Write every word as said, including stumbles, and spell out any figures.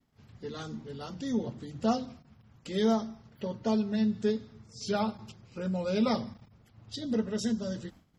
el, el antiguo hospital queda totalmente ya remodelado. Siempre presenta dificultades.